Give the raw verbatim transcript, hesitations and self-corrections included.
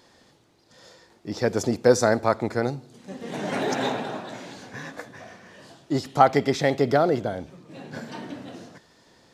Ich hätte es nicht besser einpacken können. Ich packe Geschenke gar nicht ein.